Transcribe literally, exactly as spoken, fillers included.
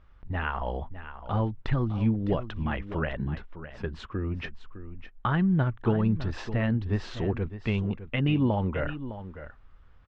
Now, now, I'll tell you I'll what, tell you my, what friend, my friend, said Scrooge. Said Scrooge. I'm not going I'm to not stand going this sort of thing sort of any longer. Any longer.